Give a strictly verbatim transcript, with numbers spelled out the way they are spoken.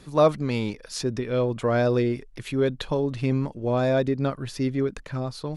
"Loved me," said the Earl dryly, "if you had told him why I did not receive you at the castle."